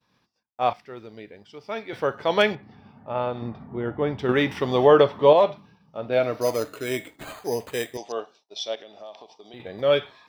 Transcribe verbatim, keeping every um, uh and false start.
after the meeting. So thank you for coming, and we're going to read from the Word of God, and then our brother Craig will take over the second half of the meeting. Now,